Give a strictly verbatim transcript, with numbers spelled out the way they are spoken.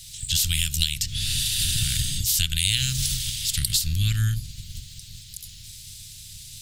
just so we have light. Alright, seven A M Start with some water.